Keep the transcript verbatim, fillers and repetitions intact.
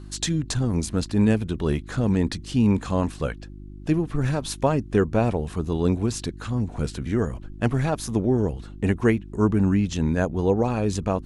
two tongues must inevitably come into keen conflict. They will perhaps fight their battle for the linguistic conquest of Europe, and perhaps of the world, in a great urban region that will arise about